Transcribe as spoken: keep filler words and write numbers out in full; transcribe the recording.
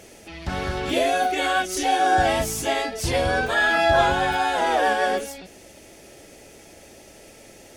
You've got to listen to my words.